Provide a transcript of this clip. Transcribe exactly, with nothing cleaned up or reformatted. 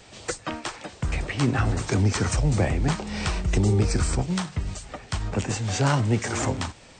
Ik heb hier namelijk een microfoon bij me. En die microfoon, dat is een zaalmicrofoon.